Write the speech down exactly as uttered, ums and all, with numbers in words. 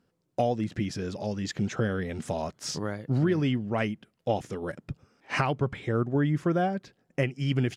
all these pieces, all these contrarian thoughts, right. really right off the rip. How prepared were you for that? And even if